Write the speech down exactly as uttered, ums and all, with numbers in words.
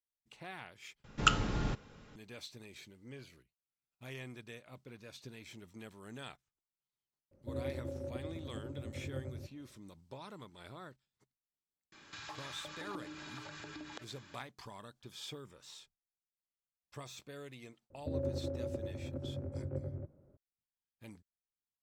cash in a destination of misery. I ended up at a destination of never enough. What I have finally learned, and I'm sharing with you from the bottom of my heart, prosperity is a byproduct of service. Prosperity in all of its definitions. And